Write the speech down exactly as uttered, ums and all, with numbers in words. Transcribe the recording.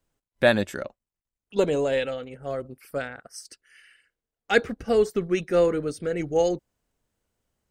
Benadryl. Let me lay it on you hard and fast. I propose that we go to as many Wal...